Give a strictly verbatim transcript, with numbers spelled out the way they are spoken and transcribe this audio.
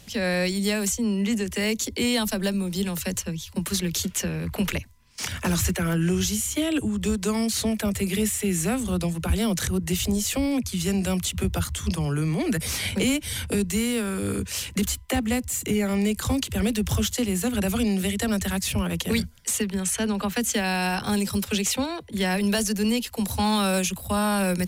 Euh, il y a aussi une ludothèque et un Fab Lab mobile en fait euh, qui composent le kit euh, complet. Alors c'est un logiciel où dedans sont intégrées ces œuvres dont vous parliez en très haute définition qui viennent d'un petit peu partout dans le monde oui. et euh, des, euh, des petites tablettes et un écran qui permet de projeter les œuvres et d'avoir une véritable interaction avec elles. Oui, c'est bien ça. Donc en fait il y a un écran de projection, il y a une base de données qui comprend euh, je crois euh,